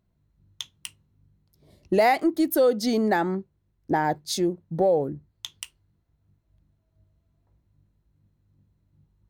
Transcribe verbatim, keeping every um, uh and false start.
Lee nkịta ojii nna m na-achụ bọọlụ.